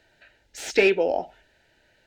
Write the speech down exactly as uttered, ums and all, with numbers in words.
stable.